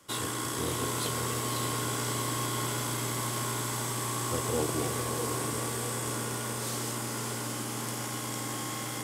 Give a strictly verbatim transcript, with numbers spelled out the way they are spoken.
Попробую.